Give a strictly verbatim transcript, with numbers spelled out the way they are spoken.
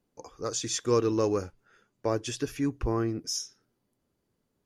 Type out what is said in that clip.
that she scored a lower by just a few points.